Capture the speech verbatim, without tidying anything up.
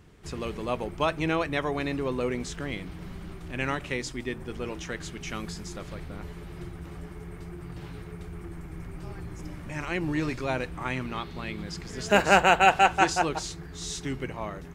to load the level. But, you know, it never went into a loading screen. And in our case, we did the little tricks with chunks and stuff like that. Man, I'm really glad it, I am not playing this, because this looks, this looks stupid hard.